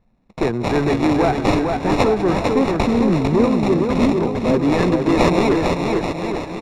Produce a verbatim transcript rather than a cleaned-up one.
In the U S That's over fifteen million people by the end of this year.